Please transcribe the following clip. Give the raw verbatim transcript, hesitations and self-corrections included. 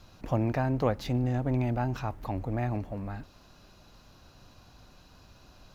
ผลการตรวจชิ้นเนื้อเป็นยังไงบ้างครับของคุณแม่ของผมอะ